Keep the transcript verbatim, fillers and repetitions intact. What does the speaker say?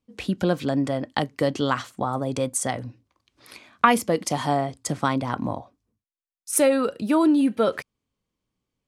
people of London a good laugh while they did so. I spoke to her to find out more. So your new book,